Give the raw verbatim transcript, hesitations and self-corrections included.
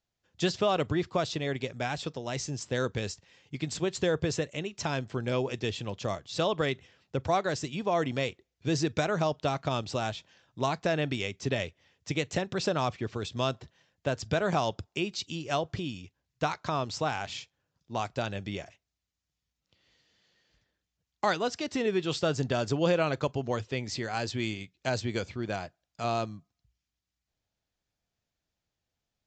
Just fill out a brief questionnaire to get matched with a licensed therapist. You can switch therapists at any time for no additional charge. Celebrate the progress that you've already made. Visit betterhelp.com slash LockedOnNBA today to get ten percent off your first month. That's BetterHelp, H-E-L-P dot com slash LockedOnNBA. All right, let's get to individual studs and duds, and we'll hit on a couple more things here as we as we go through that. Um,